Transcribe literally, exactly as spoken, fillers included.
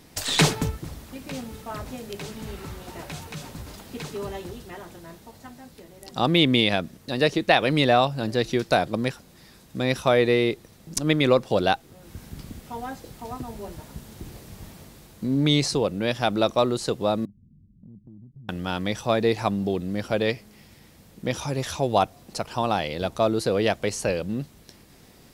อ๋อมีมีครับหลังจากคิ้วแตกไม่มีแล้วหลังจากคิ้วแตกก็ไม่ไม่ค่อยได้ไม่มีลดผลละเพราะว่าเพราะว่ากังวลมีส่วนด้วยครับแล้วก็รู้สึกว่าผ่านมาไม่ค่อยได้ทำบุญไม่ค่อยได้ไม่ค่อยได้เข้าวัดสักเท่าไหร่แล้วก็รู้สึกว่าอยากไปเสริม